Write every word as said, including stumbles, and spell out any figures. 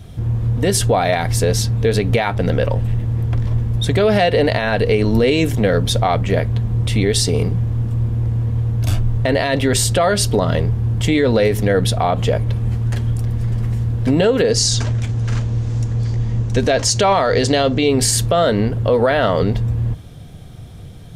This y-axis, there's a gap in the middle. So go ahead and add a lathe N U R B S object to your scene, and add your star spline to your lathe N U R B S object. Notice that that star is now being spun around